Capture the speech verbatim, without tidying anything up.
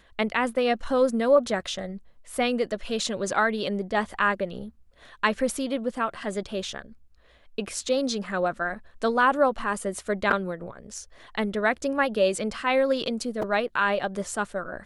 and as they opposed no objection, saying that the patient was already in the death agony, I proceeded without hesitation, exchanging, however, the lateral passes for downward ones, and directing my gaze entirely into the right eye of the sufferer.